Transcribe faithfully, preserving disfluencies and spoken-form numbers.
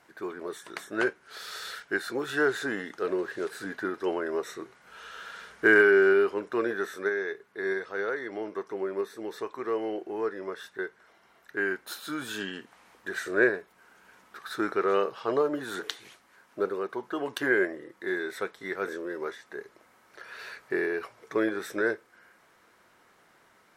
ておりますですね、え過ごしやすいあの日が続いていると思います。えー、本当にですね、えー、早いもんだと思います。もう桜も終わりまして、えー、ツツジですね、それから花水木などがとってもきれいに、えー、咲き始めまして、えー、本当にですね、